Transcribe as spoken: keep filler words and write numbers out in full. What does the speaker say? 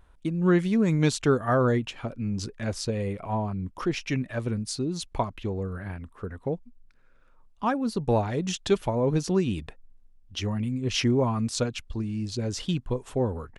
In reviewing Mister R H Hutton's essay on Christian Evidences, Popular and Critical, I was obliged to follow his lead, joining issue on such pleas as he put forward.